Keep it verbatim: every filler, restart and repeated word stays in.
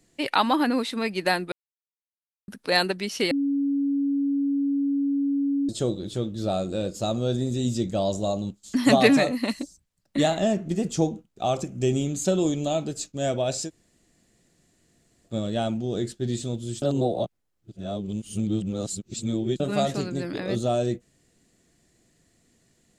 E, ama hani hoşuma giden böyle tıklayan da bir şey. Çok çok güzeldi. Evet, sen böyle deyince iyice gazlandım. Değil Zaten mi? ya evet, bir de çok artık deneyimsel oyunlar da çıkmaya başladı. Yani bu Expedition otuz üçten o ya bunu sunuyoruz nasıl bir şey oluyor. Fen Duymuş olabilirim, teknik evet. özellik